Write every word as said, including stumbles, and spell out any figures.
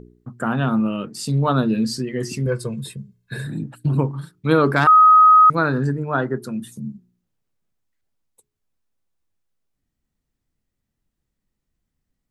感染了新冠的人是一个新的种群，不，没有感染新冠的人是另外一个种群。